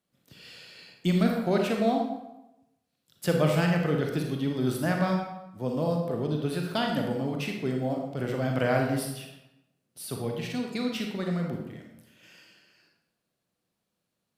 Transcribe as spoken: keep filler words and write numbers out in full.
І ми хочемо, це бажання продягтись будівлею з неба, воно приводить до зітхання, бо ми очікуємо, переживаємо реальність сьогоднішнього і очікування майбутнього.